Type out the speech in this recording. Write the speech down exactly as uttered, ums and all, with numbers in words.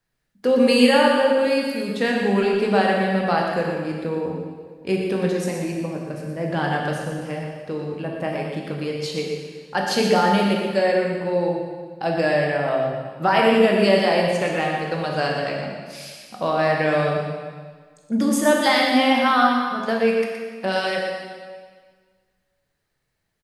तो मेरा अगर कोई फ्यूचर गोल के बारे में मैं बात करूंगी तो एक तो मुझे संगीत बहुत पसंद है, गाना पसंद है। तो लगता है कि कभी अच्छे अच्छे गाने लिखकर उनको अगर वायरल कर दिया जाए इंस्टाग्राम पे तो मज़ा आ जाएगा। और अ, दूसरा प्लान है, हाँ मतलब एक